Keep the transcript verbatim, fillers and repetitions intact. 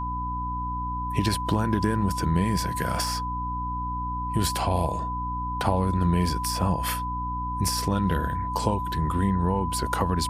He just blended in with the maze, I guess. He was tall, taller than the maze itself, and slender and cloaked in green robes that covered his